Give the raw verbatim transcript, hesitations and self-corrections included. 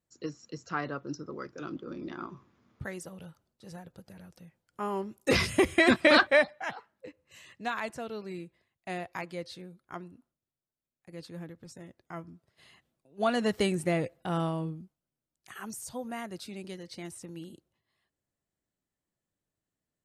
is is tied up into the work that I'm doing now. Praise Oda. Just had to put that out there. Um, no, I totally, uh, I get you. I'm, I get you one hundred percent. Um, one of the things that um, I'm so mad that you didn't get a chance to meet